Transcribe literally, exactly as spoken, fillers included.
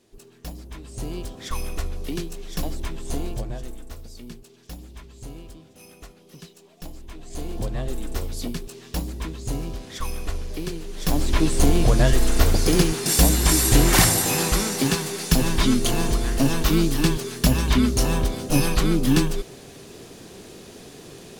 On se dit, on se dit, on se dit.